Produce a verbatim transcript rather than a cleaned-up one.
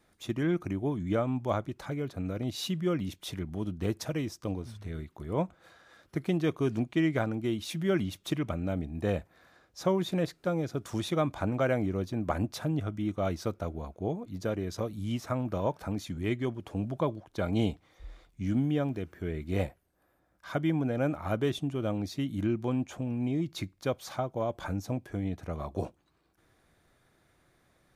칠 일 그리고 위안부 합의 타결 전날인 십이월 이십칠일 모두 네 차례 있었던 것으로 되어 있고요. 특히 이제 그 눈길이게 하는 게 십이월 이십칠일 만남인데 서울 시내 식당에서 두 시간 반가량 이뤄진 만찬 협의가 있었다고 하고 이 자리에서 이상덕 당시 외교부 동북아국장이 윤미향 대표에게 합의문에는 아베 신조 당시 일본 총리의 직접 사과와 반성 표현이 들어가고